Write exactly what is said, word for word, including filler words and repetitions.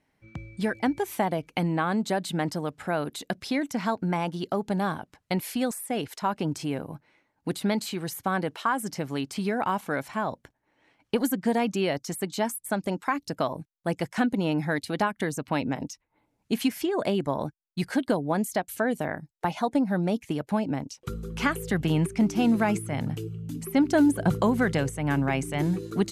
Your empathetic and non-judgmental approach appeared to help Maggie open up and feel safe talking to you, which meant she responded positively to your offer of help. It was a good idea to suggest something practical, like accompanying her to a doctor's appointment. If you feel able, you could go one step further by helping her make the appointment. Castor beans contain ricin. Symptoms of overdosing on ricin, which